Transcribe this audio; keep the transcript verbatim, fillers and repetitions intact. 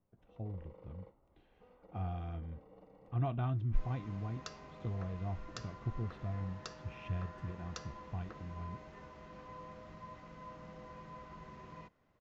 hold of them. Um, I'm not down to my fighting weight, still a ways off. I've got a couple of stones to shed to get down to my fighting weight.